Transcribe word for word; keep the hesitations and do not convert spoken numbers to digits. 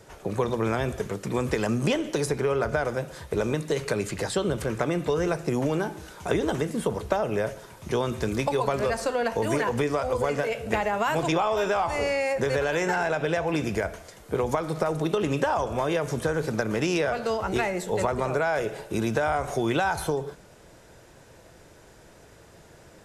Concuerdo plenamente, prácticamente el ambiente que se creó en la tarde, el ambiente de descalificación, de enfrentamiento de las tribunas, había un ambiente insoportable, ¿eh? Yo entendí que Osvaldo, era solo de las tribunas, Osvaldo, Osvaldo, de, de, motivado desde abajo, de, desde de la arena de la pelea política. Pero Osvaldo estaba un poquito limitado, como había funcionarios de gendarmería. Osvaldo Andrade. Y, Osvaldo Andrade, y gritaban jubilazo.